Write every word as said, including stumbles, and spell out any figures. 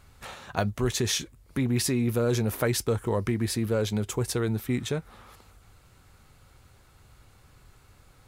a British B B C version of Facebook or a B B C version of Twitter in the future.